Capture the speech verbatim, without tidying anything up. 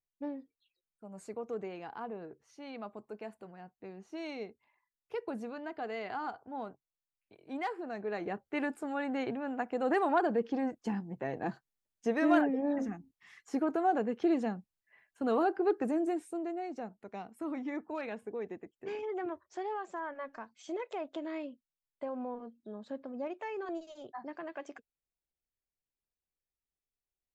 うん。その仕事デーがあるし、ま、ポッドキャストもやってるし、結構自分中で、あ、もう、イイナフなぐらいやってるつもりでいるんだけど、でもまだできるじゃんみたいな。自分まだできうんうん。るじゃん。仕事まだできるじゃん。そのワークブック全然進んでないじゃんとか、そういう声がすごい出てきてる。え、でも、それはさ、なんか、しなきゃいけないって思うの？それともやりたいのに、あ。なかなかちか